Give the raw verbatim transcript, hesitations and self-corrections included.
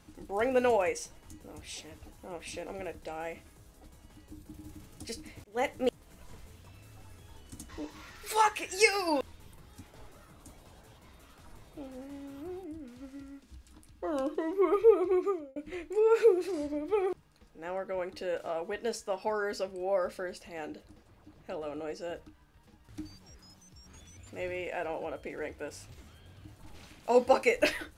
Bring the noise. Oh shit. Oh shit, I'm gonna die. Just let me- Fuck you! Now we're going to uh, witness the horrors of war firsthand. Hello, Noisette. Maybe I don't want to P-rank this. Oh, bucket!